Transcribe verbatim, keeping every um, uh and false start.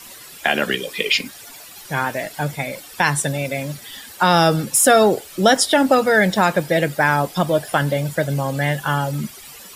at every location. Got it. Okay. Fascinating. Um, so let's jump over and talk a bit about public funding for the moment. Um,